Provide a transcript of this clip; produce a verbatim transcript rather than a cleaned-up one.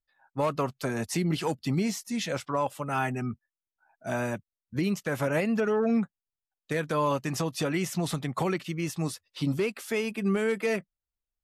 war dort äh, ziemlich optimistisch. Er sprach von einem äh, Wind der Veränderung, der da den Sozialismus und den Kollektivismus hinwegfegen möge.